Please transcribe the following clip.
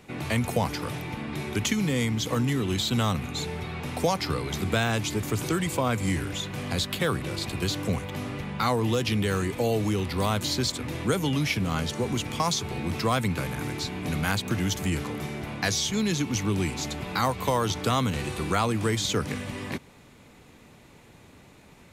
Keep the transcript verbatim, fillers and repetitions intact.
and Quattro. The two names are nearly synonymous. Quattro is the badge that for thirty-five years has carried us to this point. Our legendary all-wheel drive system revolutionized what was possible with driving dynamics in a mass-produced vehicle. As soon as it was released, our cars dominated the rally race circuit.